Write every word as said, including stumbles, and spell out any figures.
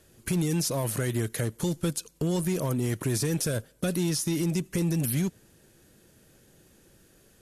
opinions of Radio Cape Pulpit or the on-air presenter, but is the independent view